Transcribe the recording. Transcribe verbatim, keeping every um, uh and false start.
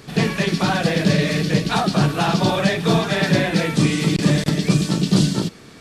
Imparerete a far l'amore come le regine.